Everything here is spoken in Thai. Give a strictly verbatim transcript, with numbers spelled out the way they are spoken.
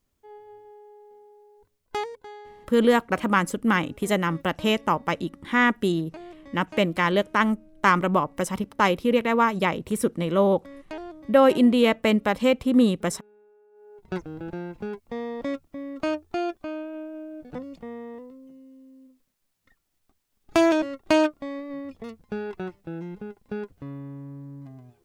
เพื่อเลือกรัฐบาลชุดใหม่ที่จะนำประเทศต่อไปอีกห้าปีนับเป็นการเลือกตั้งตามระบอบประชาธิปไตยที่เรียกได้ว่าใหญ่ที่สุดในโลกโดยอินเดียเป็นประเทศที่มีประชา